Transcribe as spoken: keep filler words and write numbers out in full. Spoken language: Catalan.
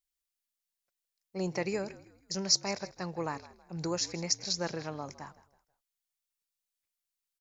L'interior és un espai rectangular, amb dues finestres darrere l'altar.